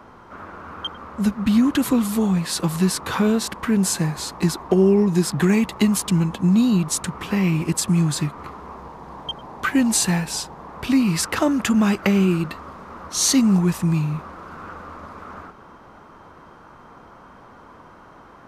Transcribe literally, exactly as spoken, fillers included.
The beautiful voice of this cursed princess is all this great instrument needs to play its music. Princess, please come to my aid. Sing with me.